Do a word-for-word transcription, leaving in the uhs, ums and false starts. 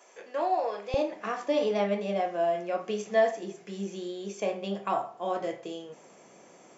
no then after eleven eleven your business is busy sending out all the thing